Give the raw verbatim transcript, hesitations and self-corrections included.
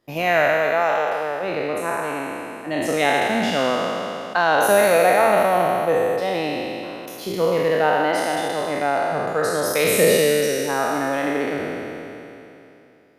here, uh, wait, what's happening? And then so we had a clean show. Uh, so anyway, when I got on the phone with Jenny, she told me a bit about Anushka, she told me about her personal space issues and how, you know, when anybody could